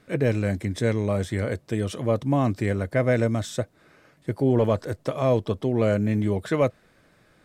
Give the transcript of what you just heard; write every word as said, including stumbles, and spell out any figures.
edelleenkin sellaisia, että jos ovat maantiellä kävelemässä ja kuulevat, että auto tulee, niin juoksevat